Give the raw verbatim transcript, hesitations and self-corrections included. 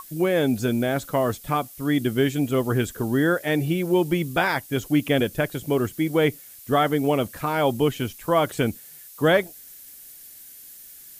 wins in NASCAR's top three divisions over his career, and he will be back this weekend at Texas Motor Speedway driving one of Kyle Busch's trucks. And, Greg,